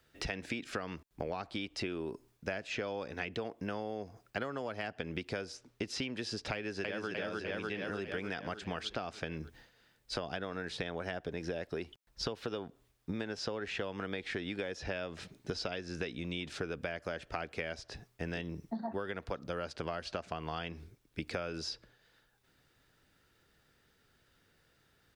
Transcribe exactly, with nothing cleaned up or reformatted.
ten feet from Milwaukee to that show, and I don't know I don't know what happened, because it seemed just as tight as it ever did. We didn't really bring that much more stuff, and so I don't understand what happened exactly. So for the Minnesota show, I'm going to make sure you guys have the sizes that you need for the Backlash podcast, and then we're going to put the rest of our stuff online, because